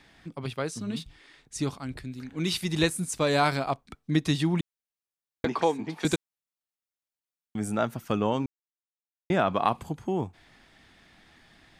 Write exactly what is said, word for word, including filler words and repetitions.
aber ich weiß es mhm. noch nicht, sie auch ankündigen. Und nicht wie die letzten zwei Jahre ab Mitte Juli nix, kommt. Nix. Wir sind einfach verloren. Ja, aber apropos.